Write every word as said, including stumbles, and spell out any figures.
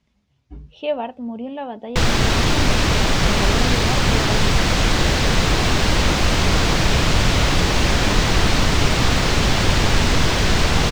Gebhard murió en la batalla de